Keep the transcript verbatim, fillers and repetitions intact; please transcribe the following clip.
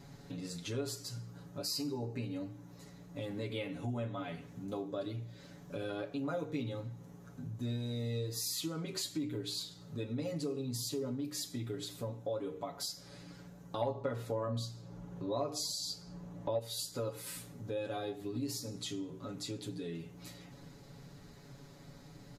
It is just a single opinion, and again, who am I? Nobody. Uh, in my opinion, the ceramic speakers, the mandolin ceramic speakers from Audiopax, outperforms lots of stuff that I've listened to until today.